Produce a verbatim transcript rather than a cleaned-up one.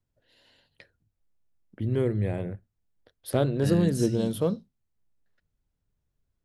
Bilmiyorum yani. Sen ne zaman Evet. izledin en son?